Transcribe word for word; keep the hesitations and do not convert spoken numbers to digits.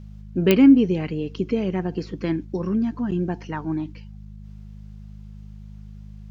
Beren bideari ekitea erabaki zuten Urruñako hainbat lagunek.